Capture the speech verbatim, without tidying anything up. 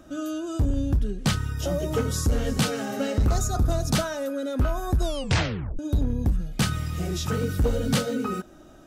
Jump the deuce and high. Like as I pass by when I'm on the move. Headed straight for the money.